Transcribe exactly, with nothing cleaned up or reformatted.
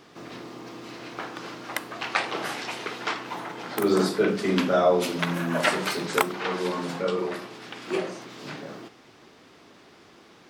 So is this fifteen thousand six six eight total on the total? Yes.